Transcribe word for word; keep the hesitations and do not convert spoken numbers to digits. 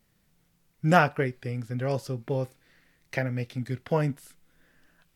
not great things, and they're also both kind of making good points.